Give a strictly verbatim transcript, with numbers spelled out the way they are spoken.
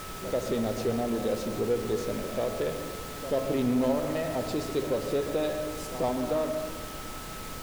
Casei Naționale de Asigurări de Sănătate ca prin norme aceste cosete standard